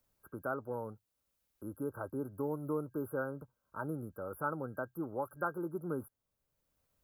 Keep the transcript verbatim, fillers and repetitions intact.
स्पिताल पळोवन एके खाटीर दोन दोन पेशंट आनी नितळसाण म्हणटात ती वखदाक लेगीत मेळची.